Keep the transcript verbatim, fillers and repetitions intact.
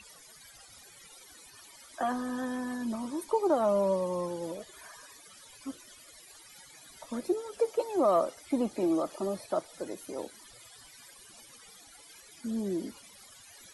あー、どこだろう。個人的にはフィリピンは楽しかったですよ。うん。